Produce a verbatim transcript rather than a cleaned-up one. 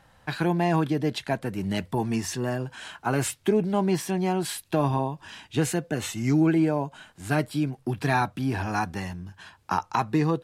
A chromého dědečka tedy nepomyslel, ale strudnomyslněl z toho, že se pes Julio zatím utrápí hladem a aby ho